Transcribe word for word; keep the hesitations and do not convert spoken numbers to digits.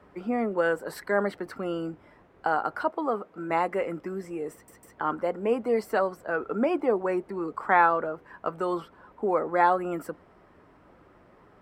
The hearing was a skirmish between uh, a couple of MAGA enthusiasts um, that made themselves uh, made their way through a crowd of, of those who were rallying support